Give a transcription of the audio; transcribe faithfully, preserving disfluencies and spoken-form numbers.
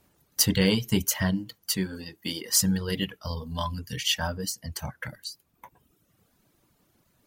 Today they tend to be assimilated among the Chavas and Tatars.